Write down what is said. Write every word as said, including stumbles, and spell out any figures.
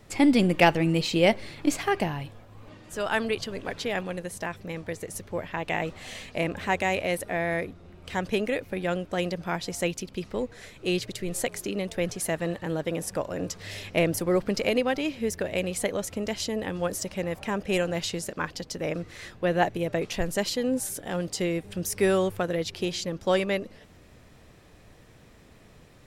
Attending the gathering this year is Haggai. So I'm Rachel McMurtry, I'm one of the staff members that support Haggai. Um, Haggai is our campaign group for young blind and partially sighted people aged between sixteen and twenty-seven and living in Scotland. Um, so we're open to anybody who's got any sight loss condition and wants to kind of campaign on the issues that matter to them, whether that be about transitions onto from school, further education, employment.